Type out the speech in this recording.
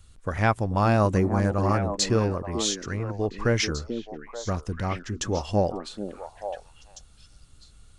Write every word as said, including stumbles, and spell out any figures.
For half a mile they went on until a restrainable pressure brought the doctor to a halt.